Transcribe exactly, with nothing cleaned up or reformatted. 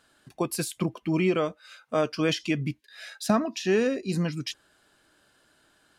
в който се структурира а, човешкия бит. Само че измежду